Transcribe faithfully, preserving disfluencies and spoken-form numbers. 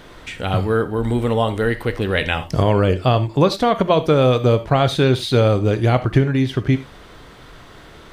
Uh, mm-hmm. We're we're moving along very quickly right now. All right. Um, let's talk about the the process, uh, the, the opportunities for people.